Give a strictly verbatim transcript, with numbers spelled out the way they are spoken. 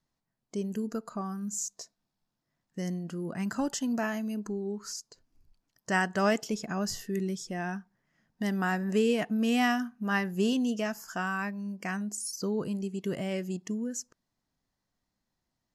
den du bekommst, wenn du ein Coaching bei mir buchst, da deutlich ausführlicher, mit mal we- mehr, mal weniger Fragen, ganz so individuell, wie du es